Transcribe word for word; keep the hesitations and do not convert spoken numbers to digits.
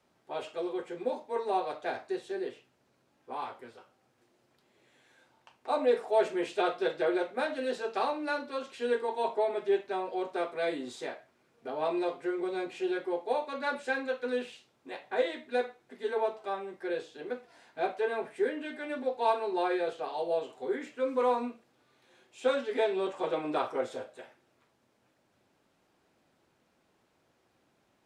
Başkalık için muhbirlığa tehdit siliş. Vakıza. Amerika Koşmuş Ştatları Devlet Meclisi tamamen Dost Kişilik Hukuk Komiteti'nin ortak reisi. Devamlılık Cumhur'un kişilik hukuku depsendi kılış ayıplep kilovatkanın kresimi. Heptenin üçüncü günü bu kanun layihası avaz koyuştun buran sözlügen not kodamında görsetti.